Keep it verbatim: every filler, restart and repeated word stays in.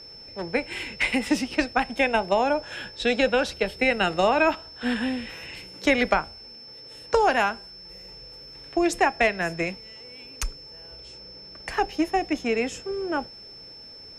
Εσύ είχες πάει και ένα δώρο, σου είχε δώσει και αυτή ένα δώρο mm-hmm. και λοιπά. Τώρα που είστε απέναντι, κάποιοι θα επιχειρήσουν να